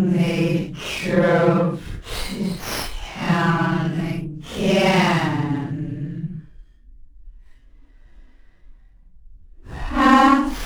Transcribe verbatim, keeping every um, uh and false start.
They drove to town again. Past